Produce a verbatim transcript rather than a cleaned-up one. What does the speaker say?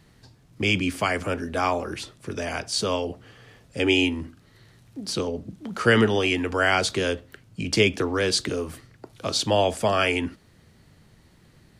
maybe five hundred dollars for that. So, I mean, so criminally in Nebraska, you take the risk of a small fine